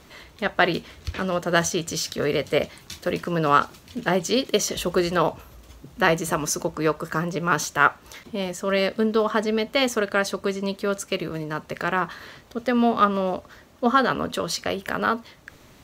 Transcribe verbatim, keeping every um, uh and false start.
やっぱりあの正しい知識を入れて取り組むのは大事で、食事の大事さもすごくよく感じました。えー、それ運動を始めて、それから食事に気をつけるようになってから、とてもあのお肌の調子がいいかな。